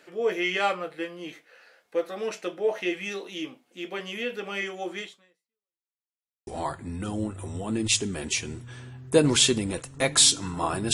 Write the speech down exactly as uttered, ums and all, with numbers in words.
Боги явно для них, потому что Бог явил им, ибо неведомо его вечное. Are known in one inch dimension, then we're sitting at x minus